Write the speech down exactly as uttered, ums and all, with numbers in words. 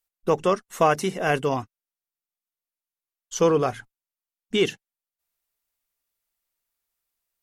Doktor Fatih Erdoğan. Sorular. bir.